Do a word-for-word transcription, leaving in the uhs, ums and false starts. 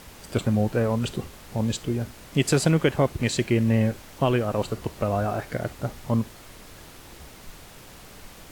jos ne muut ei onnistu. onnistu. Ja itse asiassa Nugget Hopkinsikin niin aliarvostettu pelaaja ehkä, että on